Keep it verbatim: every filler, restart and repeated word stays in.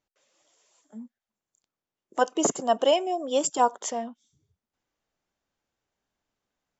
подписки на премиум есть акция